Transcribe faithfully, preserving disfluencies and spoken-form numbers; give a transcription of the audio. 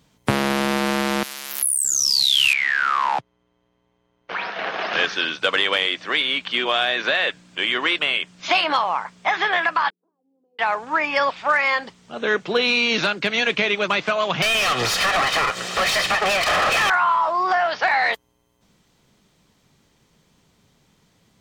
This is W A three Q I Z. Do you read me? Seymour, isn't it about a real friend? Mother, please. I'm communicating with my fellow hams. How do I talk? Push this button here. You're all losers.